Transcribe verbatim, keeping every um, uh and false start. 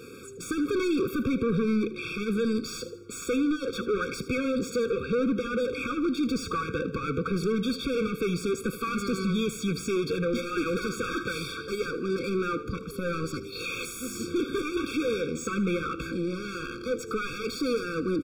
Symphony, for people who haven't seen it or experienced it or heard about it, how would you describe it, Bo? Because we were just chatting off you, so it's the fastest mm. yes you've said in a while to something. Yeah, when the email popped through, I was like, yes! Thank you! Sign me up. Yeah, it's great. I actually uh, went